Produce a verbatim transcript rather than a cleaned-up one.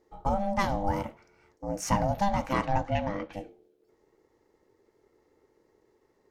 Onda U A R. Un saluto da Carlo Clemati.